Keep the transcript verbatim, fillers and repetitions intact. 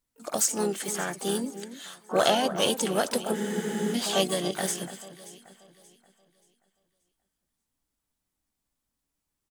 أصلا في ساعتين، وقاعد بقية الوقت كل حاجة للأسف.